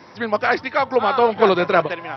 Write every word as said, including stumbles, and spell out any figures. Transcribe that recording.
mismo acá explicado Clomatón ah, con los de trapa.